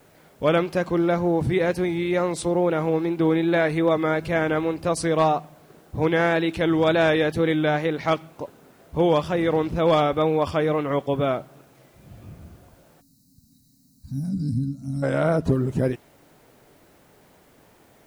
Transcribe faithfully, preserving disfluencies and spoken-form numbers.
ولم تكن له فئة ينصرونه من دون الله وما كان منتصرا. هنالك الولاية لله الحق، هو خير ثوابا وخير عقبا. هذه الآيات الكريمة